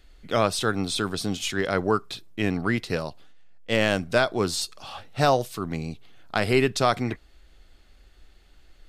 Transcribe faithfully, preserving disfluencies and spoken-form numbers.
uh, started in the service industry, I worked in retail, and that was hell for me. I hated talking to